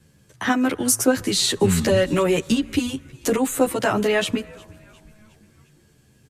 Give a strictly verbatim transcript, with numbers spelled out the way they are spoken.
haben wir ausgesucht, ist auf mhm. der neuen E P drauf von der Andrea Schmidt.